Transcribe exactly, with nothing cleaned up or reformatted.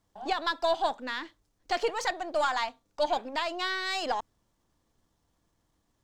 อย่ามาโกหกนะเธอคิดว่าฉันเป็นตัวอะไรโกหกได้ง่ายเหรอ